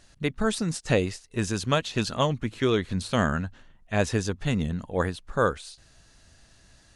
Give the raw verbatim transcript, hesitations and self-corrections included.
A person's taste is as much his own peculiar concern as his opinion or his purse.